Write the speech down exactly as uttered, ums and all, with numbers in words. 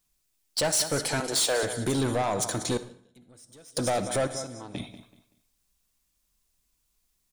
Jasper County Sheriff Billy Rawls concluded it was just about drugs and money.